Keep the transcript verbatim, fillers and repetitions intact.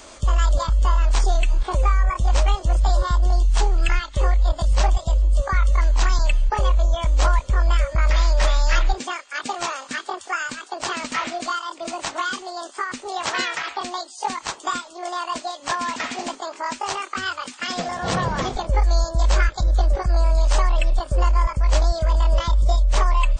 And I guess that I'm cute, cause all of your friends wish they had me too. My coat is exquisite, yes, it's far from plain. Whenever you're bored, pull out my main name. I can jump, I can run, I can slide, I can pounce. All you gotta do is grab me and toss me around. I can make sure that you never get bored. If you listen close enough, I have a tiny little roar. You can put me in your pocket, you can put me on your shoulder. You can snuggle up with me when the nights get colder.